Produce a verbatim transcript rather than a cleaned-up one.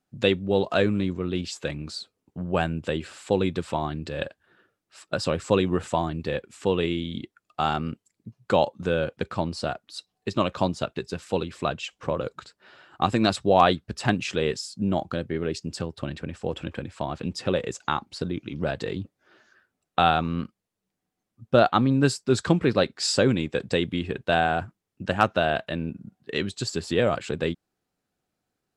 they will only release things when they fully defined it, uh, sorry, fully refined it, fully um, got the the concept. It's not a concept, it's a fully fledged product. I think that's why potentially it's not going to be released until twenty twenty-four, twenty twenty-five, until it is absolutely ready. Um, but I mean, there's there's companies like Sony that debuted their, they had their, and it was just this year actually, they